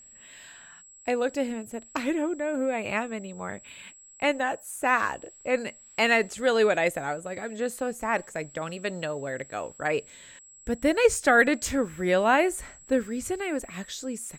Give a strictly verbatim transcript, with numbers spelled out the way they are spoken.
I looked at him and said, I don't know who I am anymore. And that's sad. And and it's really what I said. I was like, I'm just so sad because I don't even know where to go, right? But then I started to realize the reason I was actually sad